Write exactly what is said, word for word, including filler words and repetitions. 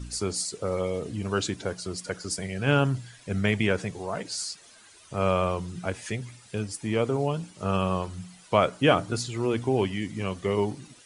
Texas, uh, University of Texas, Texas A and M, and maybe I think Rice, um, I think is the other one. Um, but yeah, this is really cool. You, you know, go